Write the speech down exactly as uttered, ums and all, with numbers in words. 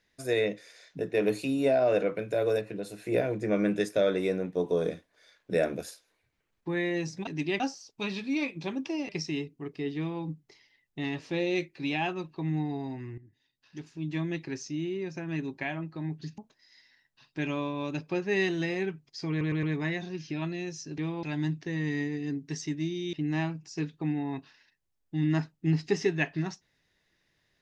de, de teología o de repente algo de filosofía. Últimamente he estado leyendo un poco de, de ambas. Pues ma- diría más, pues yo diría realmente que sí, porque yo eh, fui criado como, yo fui, yo me crecí, o sea, me educaron como cristiano, pero después de leer sobre varias religiones, yo realmente decidí al final ser como una, una especie de agnóstico.